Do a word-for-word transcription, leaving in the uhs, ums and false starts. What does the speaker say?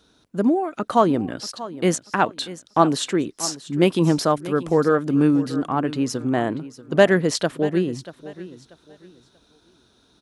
The more a columnist is out on the streets, making himself the reporter of the moods and oddities of men, the better his stuff will be.